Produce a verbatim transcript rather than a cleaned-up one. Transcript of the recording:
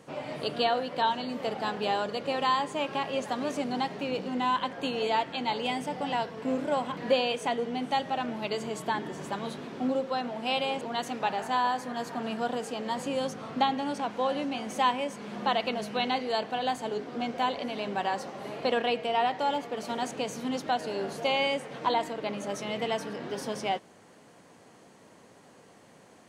Eh, queda ubicado en el intercambiador de Quebrada Seca y estamos haciendo una, activi una actividad en alianza con la Cruz Roja de salud mental para mujeres gestantes. Estamos un grupo de mujeres, unas embarazadas, unas con hijos recién nacidos, dándonos apoyo y mensajes para que nos puedan ayudar para la salud mental en el embarazo. Pero reiterar a todas las personas que este es un espacio de ustedes, a las organizaciones de la so- de sociedad.